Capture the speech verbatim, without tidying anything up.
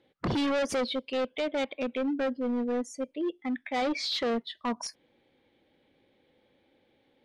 He was educated at Edinburgh University and Christ Church, Oxford.